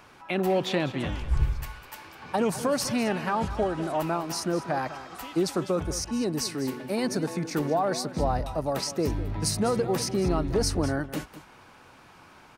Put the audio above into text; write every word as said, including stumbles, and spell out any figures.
and world champion. I know firsthand how important our mountain snowpack is for both the ski industry and to the future water supply of our state. The snow that we're skiing on this winter